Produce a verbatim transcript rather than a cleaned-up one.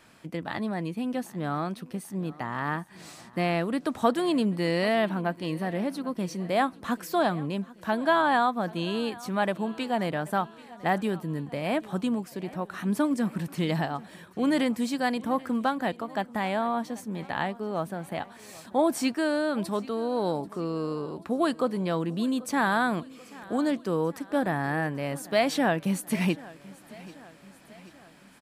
들 많이 많이 생겼으면 좋겠습니다. 네, 우리 또 버둥이님들 반갑게 인사를 해주고 계신데요. 박소영님 반가워요 버디. 주말에 봄비가 내려서 라디오 듣는데 버디 목소리 더 감성적으로 들려요. 오늘은 두 시간이 더 금방 갈 것 같아요 하셨습니다. 아이고 어서오세요. 어 지금 저도 그 보고 있거든요. 우리 미니창 오늘 또 특별한 네, 스페셜 게스트가 있